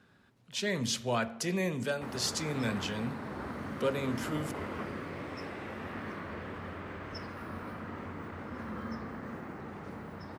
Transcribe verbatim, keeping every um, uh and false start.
James Watt didn't invent the steam engine, but he improved